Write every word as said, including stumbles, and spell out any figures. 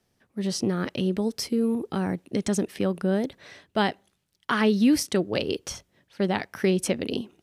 we're just not able to, or it doesn't feel good. But I used to wait for that creativity.